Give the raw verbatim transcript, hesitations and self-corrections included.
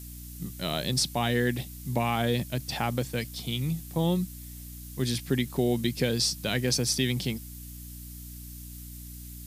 uh, inspired by a Tabitha King poem, which is pretty cool because I guess that's Stephen King